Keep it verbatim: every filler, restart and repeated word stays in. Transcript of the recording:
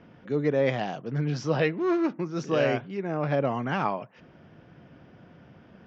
go get Ahab, and then just like, woo, just yeah. like, you know, head on out.